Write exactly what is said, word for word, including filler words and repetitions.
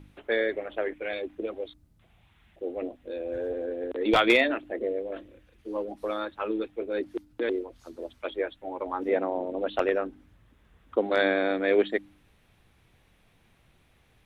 con esa victoria en el Tour, pues, pues bueno, eh, iba bien hasta que bueno, tuve algún problema de salud después de la victoria y bueno, tanto las clásicas como Romandía no, no me salieron como me, me hubiese.